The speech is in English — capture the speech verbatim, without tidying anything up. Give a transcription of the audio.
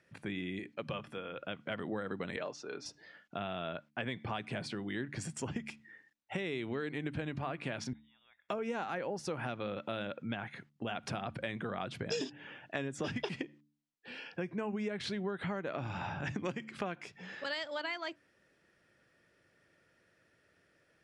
the above the uh, where everybody else is. Uh, I think podcasts are weird because it's like, hey, we're an independent podcast, and oh yeah, I also have a, a Mac laptop and GarageBand, and it's like, like no, we actually work hard. Uh, like fuck. What I what I like.